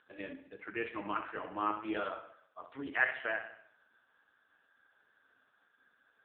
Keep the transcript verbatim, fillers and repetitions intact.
and then the traditional Montreal Mafia, uh, three X Factor.